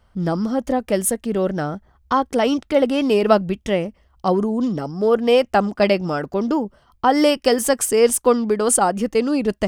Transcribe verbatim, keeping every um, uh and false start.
ನಮ್ಹತ್ರ ಕೆಲ್ಸಕ್ಕಿರೋರ್ನ ಆ ಕ್ಲೈಂಟ್ ಕೆಳ್ಗೇ ನೇರವಾಗ್ ಬಿಟ್ರೆ ಅವ್ರು ನಮ್ಮೋರ್ನೇ ತಮ್ ಕಡೆಗ್ ಮಾಡ್ಕೊಂಡು ಅಲ್ಲೇ ಕೆಲ್ಸಕ್ ಸೇರ್ಸ್ಕೊಂಡ್ಬಿಡೋ ಸಾಧ್ಯತೆನೂ ಇರುತ್ತೆ.